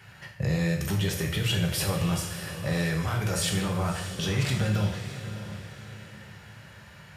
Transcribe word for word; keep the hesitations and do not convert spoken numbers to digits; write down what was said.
dwudziestej pierwszej napisała do nas Magda z Śmielowa, że jeśli będą